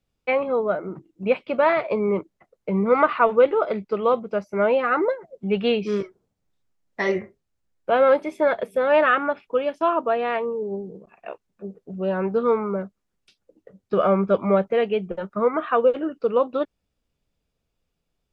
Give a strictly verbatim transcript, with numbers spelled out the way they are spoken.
يعني هو بيحكي بقى ان ان هما حولوا الطلاب بتوع الثانويه عامه امم. لجيش. ايوه. فاهمه؟ وانت الثانو- الثانويه العامه في كوريا صعبه يعني و... و- وعندهم بتبقى مت- موتره جدا، فهم حولوا الطلاب دول